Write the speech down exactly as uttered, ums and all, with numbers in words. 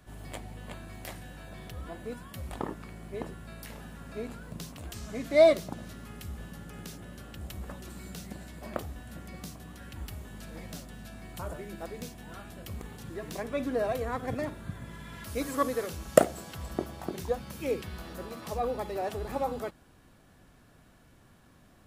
खींच खींच खींच तेज। अभी भी अभी भी जब फ्रंट पे क्यों ले रहा है, यहाँ करना है। खींच उसको अपनी तरफ। हवा को काटेगा, हवा को काट